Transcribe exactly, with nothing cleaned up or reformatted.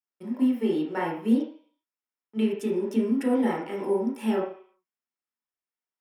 Đến quý vị bài viết điều chỉnh chứng rối loạn ăn uống theo